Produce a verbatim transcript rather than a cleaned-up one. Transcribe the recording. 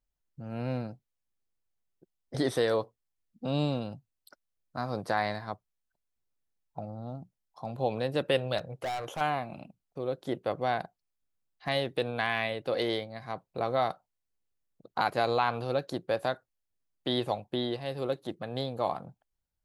อืมดีเซลอืมน่าสนใจนะครับของของผมเนี่ยจะเป็นเหมือนการสร้างธุรกิจแบบว่าให้เป็นนายตัวเองนะครับแล้วก็อาจจะรันธุรกิจไปสักปีสองปีให้ธุรกิจมันนิ่งก่อน